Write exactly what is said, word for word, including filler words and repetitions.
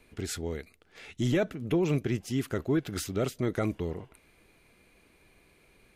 присвоен. И я должен прийти в какую-то государственную контору,